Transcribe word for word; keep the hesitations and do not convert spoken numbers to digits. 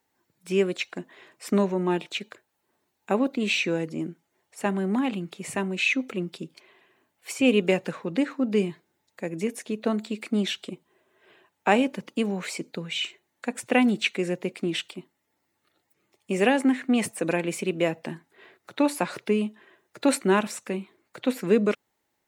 девочка, снова мальчик. А вот еще один, самый маленький, самый щупленький. Все ребята худы-худы, как детские тонкие книжки. А этот и вовсе тощ, как страничка из этой книжки. Из разных мест собрались ребята. Кто с Ахты, кто с Нарвской, кто с Выборгской.